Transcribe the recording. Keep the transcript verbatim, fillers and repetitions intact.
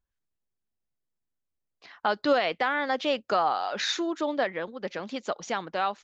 呃，对，当然了，这个书中的人物的整体走向我们都要